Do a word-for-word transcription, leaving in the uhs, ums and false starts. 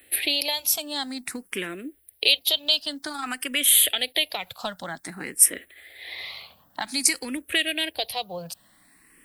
Freelancing এ আমি ঢুকলাম, এর জন্য কিন্তু আমাকে বেশ অনেকটাই কাঠখড় পোড়াতে হয়েছে। আপনি যে অনুপ্রেরণার কথা বলছেন,